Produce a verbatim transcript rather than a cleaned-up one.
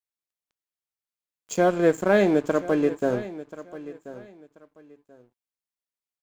чарли фрай метрополитен